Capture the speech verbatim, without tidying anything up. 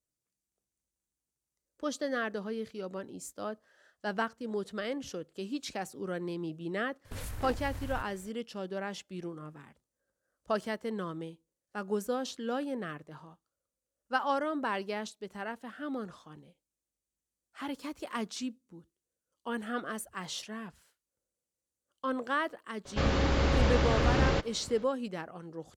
پشت نرده‌های خیابان ایستاد و وقتی مطمئن شد که هیچ کس او را نمی بیند، پاکتی را از زیر چادرش بیرون آورد. پاکت نامه و گذاشت لای نرده‌ها و آرام برگشت به طرف همان خانه. حرکتی عجیب بود. آن هم از اشرف. آنقدر عجیب که به باورم اشتباهی در آن رخ